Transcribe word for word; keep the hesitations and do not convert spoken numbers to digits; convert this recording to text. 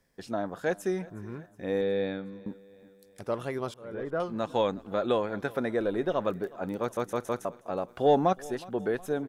שניים וחצי. אתה הולך להגיד משהו על לידר? נכון, לא, אני תכף אני אגיע ללידר, אבל אני רק על הפרו מקס, יש בו בעצם